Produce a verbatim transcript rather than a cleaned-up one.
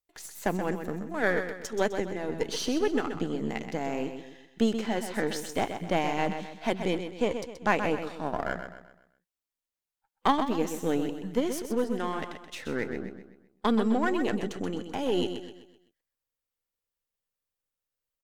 someone from work to let them know that she would not be in that day because her stepdad had been hit by a car. Obviously, this was not true. On the morning of the twenty-eighth,